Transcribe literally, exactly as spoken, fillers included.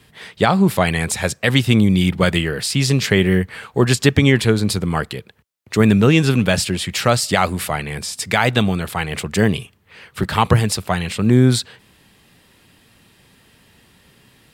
Yahoo Finance has everything you need, whether you're a seasoned trader or just dipping your toes into the market. Join the millions of investors who trust Yahoo Finance to guide them on their financial journey. For comprehensive financial news,